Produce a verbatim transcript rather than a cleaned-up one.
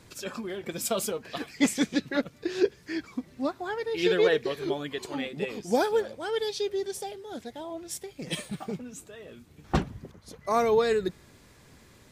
It's so weird because it's also why, why would they either way, both of them only get twenty-eight days. Why so. would why would that shit be the same month? Like I don't understand. I don't understand. So on our way to the